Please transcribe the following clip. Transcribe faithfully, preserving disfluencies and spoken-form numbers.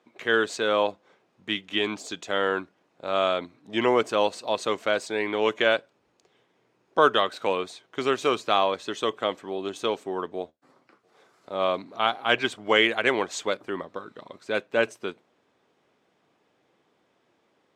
carousel begins to turn. Um, you know what's else also fascinating to look at? Bird Dog's clothes, because they're so stylish, they're so comfortable, they're so affordable. Um, I, I just wait. I didn't want to sweat through my Bird Dogs. That that's the